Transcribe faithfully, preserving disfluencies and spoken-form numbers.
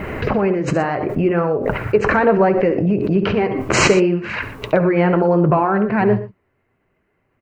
point is that, you know, it's kind of like the, you, you can't save every animal in the barn kind of